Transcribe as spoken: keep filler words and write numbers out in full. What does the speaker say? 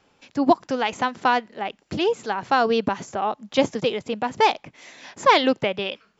to walk to like some far like place lah far away bus stop just to take the same bus back so I looked at it